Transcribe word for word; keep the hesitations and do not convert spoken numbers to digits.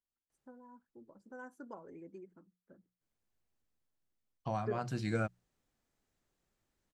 斯特拉夫堡，斯特拉斯堡的一个地方。对好玩吗？对，这几个